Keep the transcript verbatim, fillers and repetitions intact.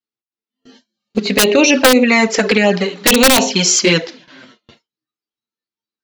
У тебя тоже появляются гряды? Первый раз есть свет.